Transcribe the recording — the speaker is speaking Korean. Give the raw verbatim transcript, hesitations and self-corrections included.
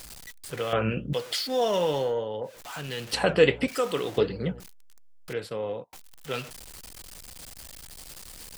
그런 뭐 투어하는 차들이 픽업을 오거든요. 그래서 그런